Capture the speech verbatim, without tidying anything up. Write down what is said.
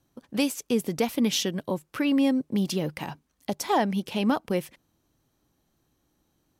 This is the definition of premium mediocre, a term he came up with